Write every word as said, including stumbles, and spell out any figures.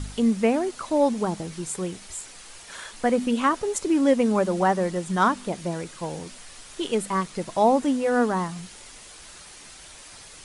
In very cold weather he sleeps. But if he happens to be living where the weather does not get very cold, he is active all the year around.